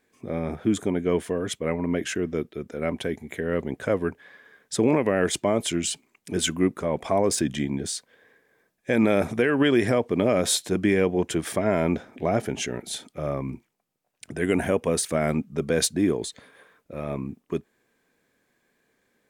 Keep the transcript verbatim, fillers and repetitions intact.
uh, who's going to go first, but I want to make sure that, that that I'm taken care of and covered. So one of our sponsors is a group called Policy Genius, and uh, they're really helping us to be able to find life insurance. Um, they're going to help us find the best deals. Um, with